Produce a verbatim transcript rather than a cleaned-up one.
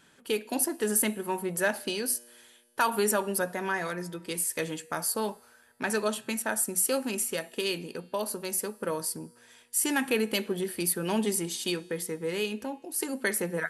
Porque com certeza sempre vão vir desafios, talvez alguns até maiores do que esses que a gente passou, mas eu gosto de pensar assim, se eu venci aquele, eu posso vencer o próximo. Se naquele tempo difícil eu não desisti, eu perseverei, então eu consigo perseverar